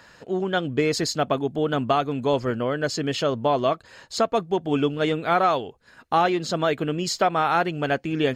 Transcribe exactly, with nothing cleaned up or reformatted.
Unang beses na pag-upo ng bagong governor na si Michelle Bullock sa pagpupulong ngayong araw. Ayon sa mga ekonomista, maaaring manatili ang